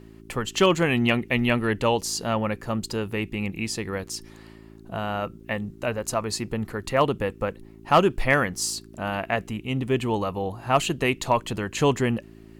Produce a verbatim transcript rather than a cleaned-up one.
towards children and young and younger adults uh, when it comes to vaping and e-cigarettes. Uh, and th- that's obviously been curtailed a bit, but how do parents uh, at the individual level, how should they talk to their children